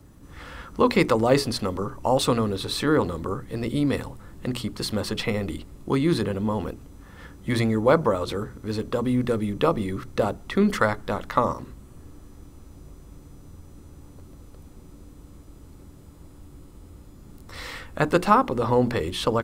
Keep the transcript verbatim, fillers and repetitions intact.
Locate the license number, also known as a serial number, in the email and keep this message handy. We'll use it in a moment. Using your web browser, visit w w w dot toontrack dot com. At the top of the home page, select